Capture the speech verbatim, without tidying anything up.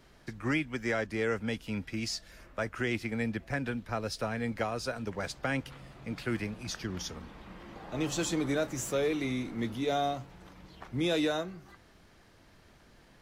agreed with the idea of making peace by creating an independent Palestine in Gaza and the West Bank, including East Jerusalem. אני חושב שמדינת ישראל היא מגיעה מהים